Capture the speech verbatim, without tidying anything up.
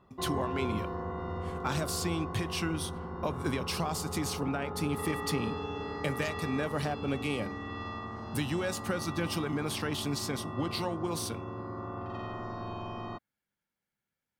to Armenia. I have seen pictures of the atrocities from nineteen fifteen, and that can never happen again. The U S presidential administration since Woodrow Wilson